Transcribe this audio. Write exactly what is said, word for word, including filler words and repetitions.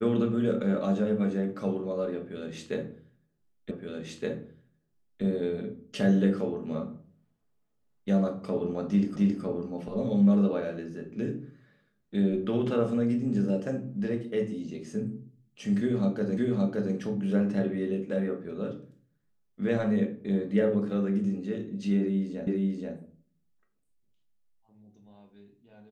Ve orada böyle e, acayip acayip kavurmalar yapıyorlar işte. Yapıyorlar işte. E, kelle kavurma, yanak kavurma, dil, dil kavurma falan. Onlar da bayağı lezzetli. E, doğu tarafına gidince zaten direkt et yiyeceksin. Çünkü hakikaten, çünkü hakikaten çok güzel terbiyeli etler yapıyorlar. Ve hani e, Diyarbakır'a da gidince ciğeri yiyeceksin. Ciğeri yiyeceksin. Anladım abi. Yani